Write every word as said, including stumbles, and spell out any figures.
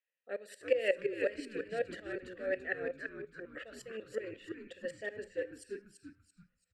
I was scared we wasted no time going out and crossing the bridge to the sand pits.